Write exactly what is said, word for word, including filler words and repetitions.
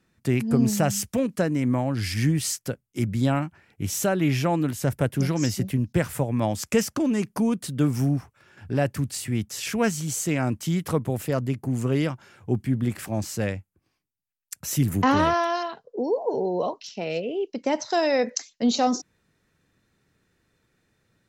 Et comme mmh. ça, spontanément, juste et bien. Et ça, les gens ne le savent pas toujours, Merci. Mais c'est une performance. Qu'est-ce qu'on écoute de vous, là, tout de suite? Choisissez un titre pour faire découvrir au public français, s'il vous plaît. Ah, ouh, OK. Peut-être euh, une chanson